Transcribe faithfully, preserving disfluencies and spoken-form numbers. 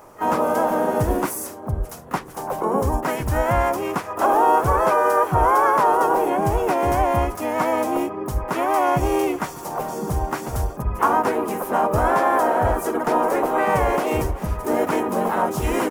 Flowers in the pouring rain, living without you.